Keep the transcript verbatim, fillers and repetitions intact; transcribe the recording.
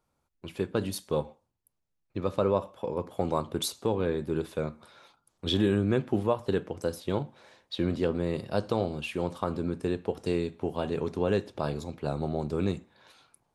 Je fais pas du sport. Il va falloir pr- reprendre un peu de sport et de le faire. J'ai le le même pouvoir téléportation. Je vais me dire, mais attends, je suis en train de me téléporter pour aller aux toilettes, par exemple, à un moment donné.